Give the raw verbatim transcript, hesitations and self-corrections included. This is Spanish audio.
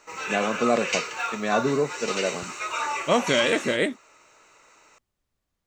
Le aguanto la resaca. Que me da duro, pero me la aguanto. Ok, ok.